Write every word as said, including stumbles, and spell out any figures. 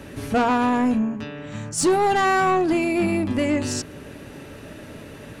Fine, soon I'll leave this